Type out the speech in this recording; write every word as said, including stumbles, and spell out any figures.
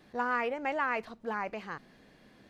ไลน์ได้ไหมไลน์ท็อปไลน์ไปหา